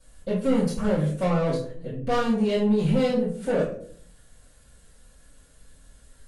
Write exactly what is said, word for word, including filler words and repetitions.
Advance private files and bind the enemy hand and foot.